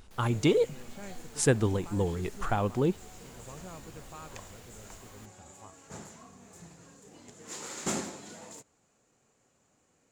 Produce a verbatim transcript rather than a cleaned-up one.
I did, said the late laureate proudly.